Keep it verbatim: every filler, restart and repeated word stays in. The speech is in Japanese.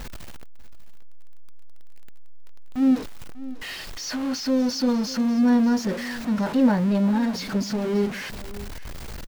うん、そうそうそう、そう思います。なんか今ね、まさしくそういう